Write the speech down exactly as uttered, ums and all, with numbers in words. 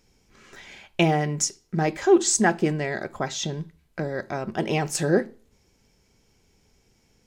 And my coach snuck in there a question or um, an answer.